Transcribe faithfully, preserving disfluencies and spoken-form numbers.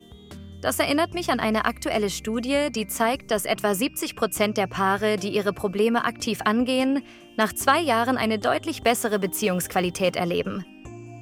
Das erinnert mich an eine aktuelle Studie, die zeigt, dass etwa siebzig Prozent der Paare, die ihre Probleme aktiv angehen, nach zwei Jahren eine deutlich bessere Beziehungsqualität erleben.